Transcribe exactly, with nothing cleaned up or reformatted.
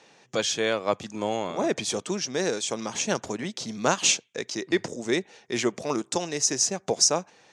pas cher, rapidement. Ouais, et puis surtout, je mets sur le marché un produit qui marche, qui est éprouvé, et je prends le temps nécessaire pour ça.